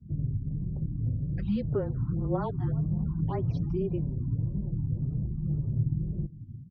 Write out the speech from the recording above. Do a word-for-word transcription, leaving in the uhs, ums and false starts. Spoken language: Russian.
Клипы Влада А четыре.